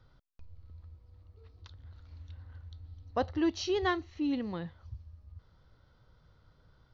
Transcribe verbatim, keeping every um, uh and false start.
подключи нам фильмы